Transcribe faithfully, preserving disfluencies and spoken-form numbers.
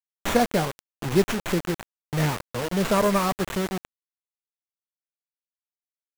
checkout and get your ticket now. Don't miss out on the opportunity.